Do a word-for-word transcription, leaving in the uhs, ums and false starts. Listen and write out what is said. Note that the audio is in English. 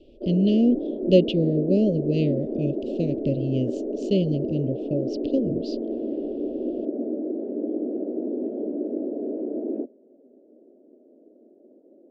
and know that you are well aware of the fact that he is sailing under false colors.